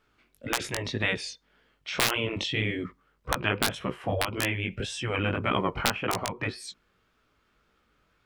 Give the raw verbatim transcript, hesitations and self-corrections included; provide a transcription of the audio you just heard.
listening to this, trying to put their best foot forward, maybe pursue a little bit of a passion. I hope this